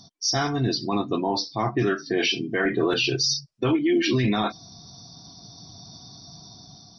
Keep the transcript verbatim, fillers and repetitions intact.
Salmon is one of the most popular fish and very delicious, though usually not